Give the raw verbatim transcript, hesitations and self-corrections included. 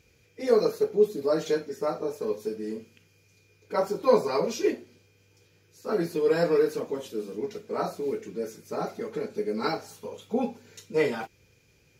I onda se pusti dvadeset četiri sata da se odsedi. Kad se to završi, stavi se u rerno, recimo ako hoćete za ručak prasu, uveč u deset sati, okrenete ga na stotku, ne ja.